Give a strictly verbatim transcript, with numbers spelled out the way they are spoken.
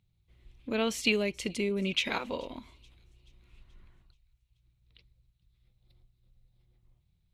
What else do you like to do when you travel?